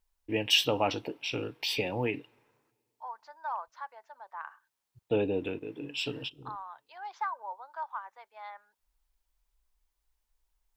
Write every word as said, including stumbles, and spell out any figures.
这边吃的话是是甜味的。哦，真的哦，差别这么大。对对对对对，是的，是的。嗯，因为像我温哥华这边